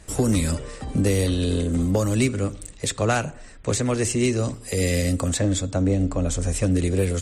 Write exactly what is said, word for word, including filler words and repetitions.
junio del bono libro escolar, pues hemos decidido, eh, en consenso también con la Asociación de Libreros